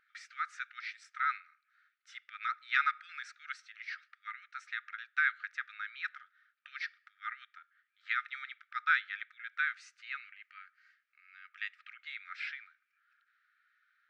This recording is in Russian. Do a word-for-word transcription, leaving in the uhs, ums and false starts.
Ситуация очень странная. Типа, на, я на полной скорости лечу в поворот. Если я пролетаю хотя бы на метр точку поворота, я в него не попадаю. Я либо улетаю в стену, либо, блядь, в другие машины.